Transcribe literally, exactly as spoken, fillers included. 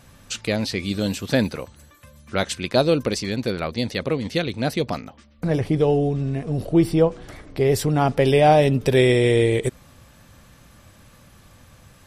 que han seguido en su centro. Lo ha explicado el presidente de la Audiencia Provincial, Ignacio Pando. Han elegido un, un juicio que es una pelea entre